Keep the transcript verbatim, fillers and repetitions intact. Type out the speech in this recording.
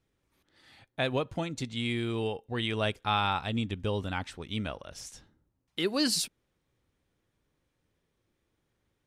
At what point did you, were you like, uh, I need to build an actual email list? It was